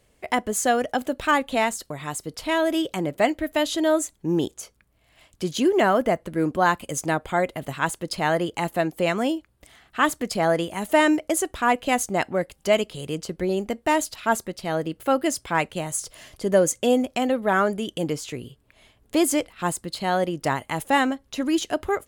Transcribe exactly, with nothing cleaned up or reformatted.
Episode of the podcast where hospitality and event professionals meet. Did you know that The Room Block is now part of the Hospitality F M family? Hospitality F M is a podcast network dedicated to bringing the best hospitality-focused podcasts to those in and around the industry. Visit hospitality dot f m to reach a portfolio